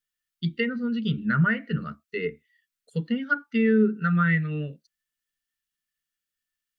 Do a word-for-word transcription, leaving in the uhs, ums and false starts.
一定のその時期に名前っていうのがあって、古典派っていう名前の